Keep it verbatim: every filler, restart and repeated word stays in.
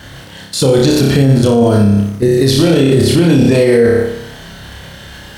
So it just depends on. It's really it's really there